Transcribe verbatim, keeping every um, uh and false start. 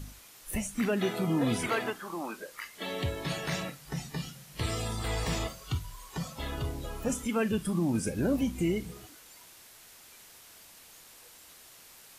Festival de Toulouse. Festival de Toulouse. Festival de Toulouse, l'invité.